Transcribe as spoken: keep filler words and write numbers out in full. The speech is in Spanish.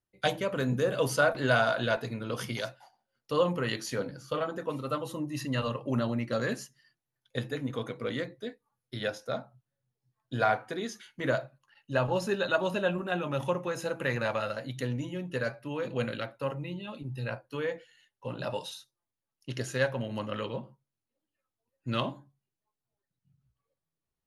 Hay que aprender a usar la, la tecnología, todo en proyecciones. Solamente contratamos un diseñador una única vez, el técnico que proyecte, y ya está. La actriz, mira, la voz de la, la voz de la luna a lo mejor puede ser pregrabada y que el niño interactúe, bueno, el actor niño interactúe con la voz y que sea como un monólogo, ¿no?